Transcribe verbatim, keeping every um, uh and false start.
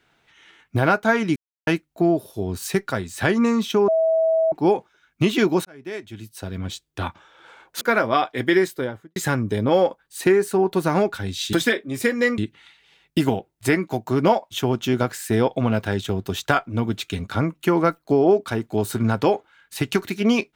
七大陸最高峰世界最年少をにじゅうごさいで樹立されました。それからはエベレストや富士山での清掃登山を開始。そしてにせんねん以後、全国の小中学生を主な対象とした野口県環境学校を開校するなど、積極的に